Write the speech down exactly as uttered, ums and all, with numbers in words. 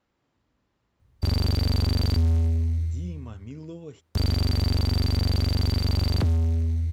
дима милохин